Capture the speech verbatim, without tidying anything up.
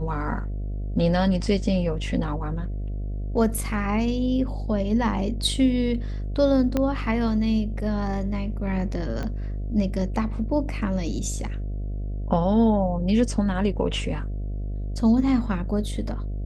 玩儿。你呢？你最近有去哪儿玩吗？我才回来去多伦多，还有那个 Niagara 的那个大瀑布看了一下，哦，你是从哪里过去啊？从渥太华过去的。